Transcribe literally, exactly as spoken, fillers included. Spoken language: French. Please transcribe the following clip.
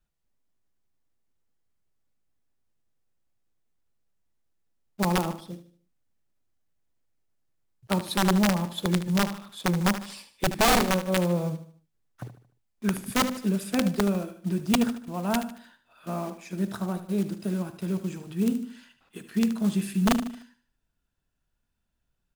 Voilà, absolument. Absolument, absolument, absolument. Et puis, euh, le fait, le fait de, de dire, voilà, euh, je vais travailler de telle heure à telle heure aujourd'hui, et puis quand j'ai fini,